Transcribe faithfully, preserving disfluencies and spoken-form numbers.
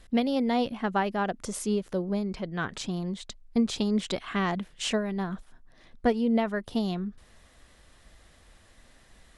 Many a night have I got up to see if the wind had not changed, and changed it had, sure enough, but you never came.